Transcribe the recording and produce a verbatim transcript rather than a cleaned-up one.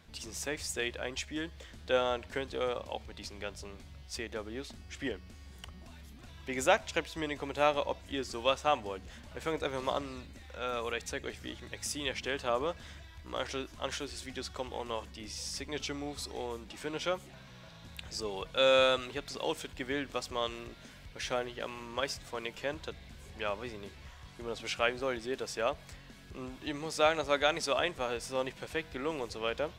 diesen Safe State einspielen, dann könnt ihr auch mit diesen ganzen C Ws spielen. Wie gesagt, schreibt es mir in die Kommentare, ob ihr sowas haben wollt. Wir fangen jetzt einfach mal an, äh, oder ich zeige euch, wie ich Xene erstellt habe. Im Anschluss, Anschluss des Videos kommen auch noch die Signature Moves und die Finisher. So, ähm, ich habe das Outfit gewählt, was man wahrscheinlich am meisten von ihr kennt. Das, ja, weiß ich nicht, wie man das beschreiben soll, ihr seht das ja. Und ich muss sagen, das war gar nicht so einfach, es ist auch nicht perfekt gelungen und so weiter.